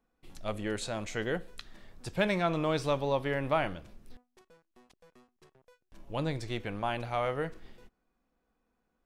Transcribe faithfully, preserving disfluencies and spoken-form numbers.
of your sound trigger, depending on the noise level of your environment. One thing to keep in mind, however,